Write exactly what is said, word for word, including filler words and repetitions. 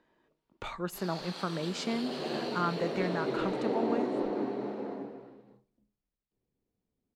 personal information um, that they're not comfortable with.